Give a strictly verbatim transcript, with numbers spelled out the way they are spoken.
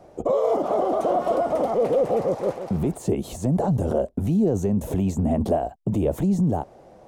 Witzig sind andere. Wir sind Fliesenhändler. Der Fliesenladen.